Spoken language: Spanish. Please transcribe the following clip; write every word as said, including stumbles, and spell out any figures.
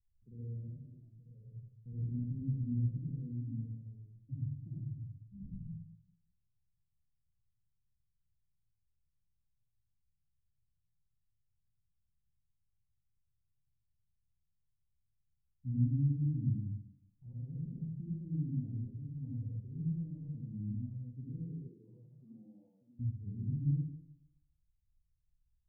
Mm. A, a veces así en, a veces son como sorpresas, ¿no? Como en una serie de cosas como misteriosas.